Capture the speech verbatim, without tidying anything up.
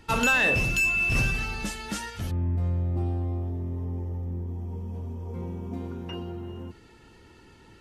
सामना है।